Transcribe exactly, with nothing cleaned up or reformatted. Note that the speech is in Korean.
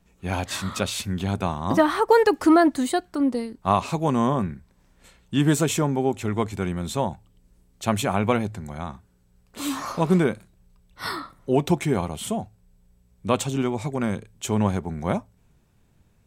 야, 진짜 신기하다. 자, 학원도 그만두셨던데. 아, 학원은 이 회사 시험 보고 결과 기다리면서 잠시 알바를 했던 거야. 아, 근데 어떻게 알았어? 나 찾으려고 학원에 전화해 본 거야?